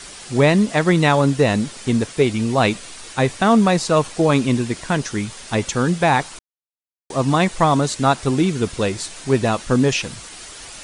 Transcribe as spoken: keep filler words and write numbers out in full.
When, every now and then, in the fading light, I found myself going into the country, I turned back of my promise not to leave the place without permission.